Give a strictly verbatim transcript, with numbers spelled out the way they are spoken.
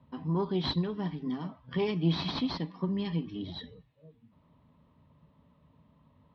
Maurice Novarina réalise ici sa première église.